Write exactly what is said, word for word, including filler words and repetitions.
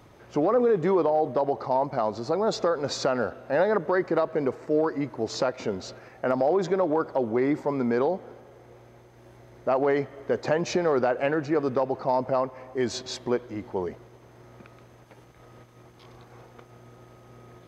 So what I'm going to do with all double compounds is I'm going to start in the center, and I'm going to break it up into four equal sections. And I'm always going to work away from the middle. That way, the tension or that energy of the double compound is split equally.